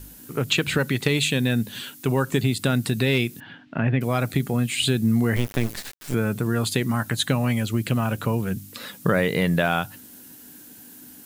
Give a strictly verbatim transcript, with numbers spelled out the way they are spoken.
of Chip's reputation and the work that he's done to date, I think a lot of people are interested in where he thinks the, the real estate market's going as we come out of COVID. Right. And uh,